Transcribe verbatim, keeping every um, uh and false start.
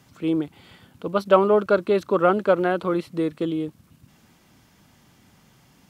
Free में। तो बस डाउनलोड करके इसको रन करना है थोड़ी सी देर के लिए।